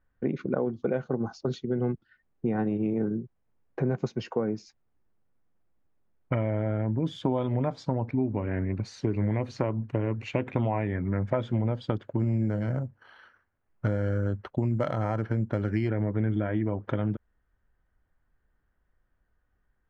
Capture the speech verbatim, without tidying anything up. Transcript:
فريق في الأول وفي الآخر وما حصلش بينهم يعني تنافس مش كويس. آه بص، هو المنافسة مطلوبة يعني، بس المنافسة ب- بشكل معين. ما ينفعش المنافسة تكون آه تكون بقى عارف انت الغيرة ما بين اللعيبة والكلام ده.